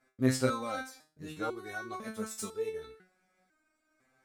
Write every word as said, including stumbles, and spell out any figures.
Mister White, ich glaube, wir haben noch etwas zu regeln.